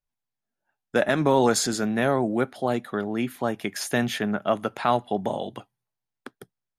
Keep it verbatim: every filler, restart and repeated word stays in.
The embolus is a narrow whip-like or leaf-like extension of the palpal bulb.